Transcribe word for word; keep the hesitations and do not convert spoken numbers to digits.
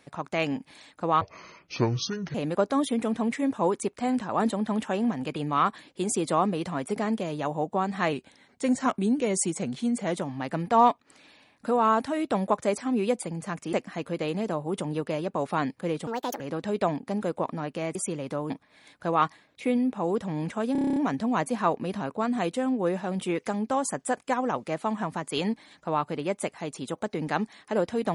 確定。佢話上星期美國當選總統川普接聽台灣總統蔡英文嘅電話，顯示咗美台之間嘅友好關係。政策面嘅事情牽扯仲唔係咁多。佢話推動國際參與一政策指的係佢哋呢度好重要嘅一部分，佢哋仲會繼續嚟到推動，根據國內嘅指示嚟到。佢話川普同蔡英文通話之後，美台關係將會向住更多實質交流嘅方向發展。佢話佢哋一直係持續不斷咁喺度推動